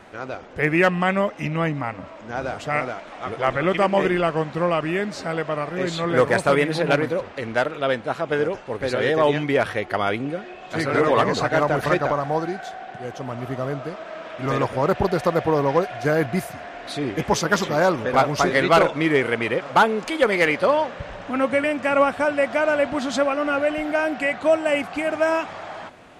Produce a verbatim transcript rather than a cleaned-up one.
Nada. Pedían mano y no hay mano. Nada, o sea, nada. La, la pelota Modric la controla bien, sale para arriba es, y no le... Lo que ha estado bien es el árbitro momento. en dar la ventaja a Pedro, porque pero se lleva tenía... un viaje Camavinga. Sí, creo que la sacar muy franca para Modric, que ha hecho magníficamente. Y lo pero, de los jugadores protestantes por los goles ya es bici. Sí. Es por si acaso sí. cae algo. Para pa que el V A R mire y remire. Banquillo, Miguelito. Bueno, qué bien Carvajal de cara, le puso ese balón a Bellingham, que con la izquierda